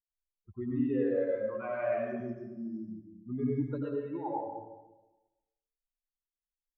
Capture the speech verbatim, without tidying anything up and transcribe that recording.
Quindi eh, non è niente di, non mi risulta niente di nuovo.